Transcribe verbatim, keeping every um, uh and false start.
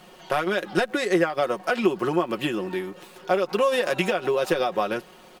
ဒါပေမဲ့လက်တွေ့အရာကတော့အဲ့လိုဘယ်လိုမှမပြည့်စုံသေးဘူးအဲ့တော့သူတို့ရဲ့အဓိကလိုအပ်ချက်ကဘာလဲ